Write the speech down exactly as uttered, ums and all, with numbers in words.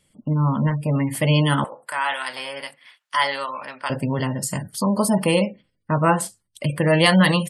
No, no es que me freno a buscar o a leer algo en particular. O sea, son cosas que capaz scrolleando en